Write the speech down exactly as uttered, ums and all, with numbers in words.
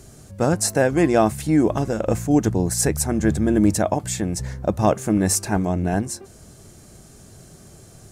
But there really are few other affordable six hundred millimeter options apart from this Tamron lens.